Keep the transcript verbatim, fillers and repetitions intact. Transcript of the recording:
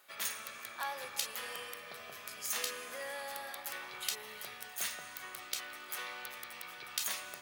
I look to you to see the truth.